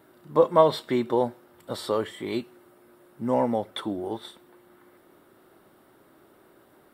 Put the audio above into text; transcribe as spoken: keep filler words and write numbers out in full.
But most people associate normal tools